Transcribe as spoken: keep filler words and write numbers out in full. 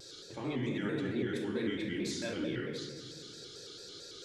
If I'm going to be there ten years, we're going to be seven years.